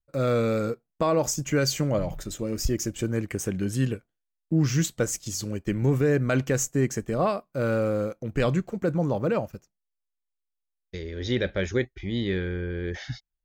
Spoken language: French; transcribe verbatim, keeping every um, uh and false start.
euh, par leur situation, alors que ce soit aussi exceptionnel que celle de Zil, ou juste parce qu'ils ont été mauvais, mal castés, et cetera, euh, ont perdu complètement de leur valeur, en fait. Et Ozzy, il a pas joué depuis... Euh...